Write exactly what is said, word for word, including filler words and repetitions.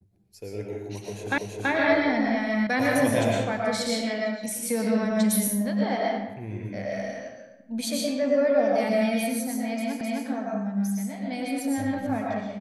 Severek okumak hoşlanmışım. Aynen yani ben de tabii çok farklı şeyler istiyordum öncesinde de Hmm. e, bir şekilde böyle oldu yani mezun sen mezuna kaldım ben bu sene. Mezun senemde fark ettim.